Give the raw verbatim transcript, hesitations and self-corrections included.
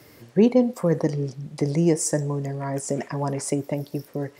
reading for the, the Leo Sun, Moon, and Rising. I want to say thank you for